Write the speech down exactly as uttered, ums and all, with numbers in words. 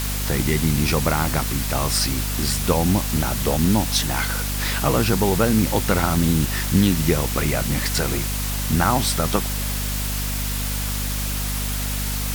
tej dediny žobrák a pýtal si z dom na dom nocľah, ale že bol veľmi otrhaný, nikde ho prijať nechceli. Na ostatok